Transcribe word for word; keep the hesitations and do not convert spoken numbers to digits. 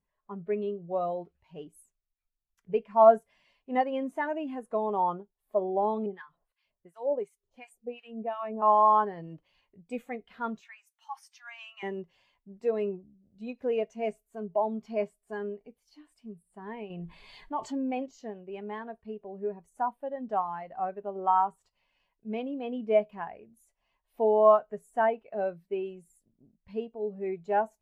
on bringing world peace. Because, you know, the insanity has gone on for long enough. There's all this chest beating going on and different countries posturing and doing nuclear tests and bomb tests, and it's just insane. Not to mention the amount of people who have suffered and died over the last many, many decades for the sake of these people who just